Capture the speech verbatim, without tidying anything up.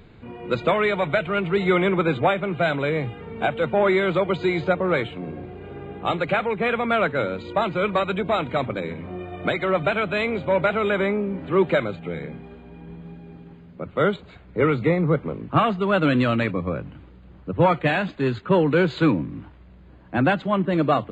The story of a veteran's reunion with his wife and family after four years overseas separation. On the Cavalcade of America, sponsored by the DuPont Company, maker of better things for better living through chemistry. But first, here is Gane Whitman. How's the weather in your neighborhood? The forecast is colder soon. And that's one thing about the